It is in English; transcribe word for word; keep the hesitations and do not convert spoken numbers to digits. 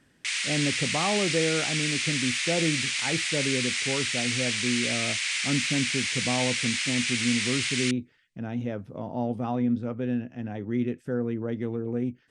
And the Kabbalah there, I mean, it can be studied. I study it, of course. I have the uh, Uncensored Kabbalah from Stanford University, and I have uh, all volumes of it, and, and I read it fairly regularly.